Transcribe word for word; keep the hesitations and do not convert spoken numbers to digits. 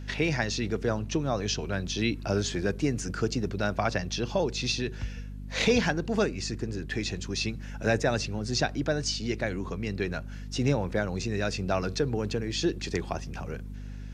黑函是一个非常重要的一个手段之一，而随着电子科技的不断发展之后，其实黑函的部分也是跟着推陈出新。而在这样的情况之下，一般的企业该如何面对呢？今天我们非常荣幸的邀请到了郑博文郑律师，就这个话题讨论。